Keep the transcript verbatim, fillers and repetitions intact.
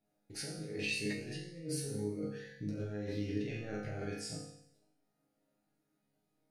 Александр, я счастливый день с собой, да и время отправиться.